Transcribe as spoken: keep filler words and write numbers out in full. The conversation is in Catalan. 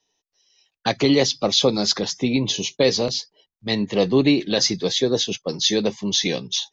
Aquelles persones que estiguin suspeses mentre duri la situació de suspensió de funcions.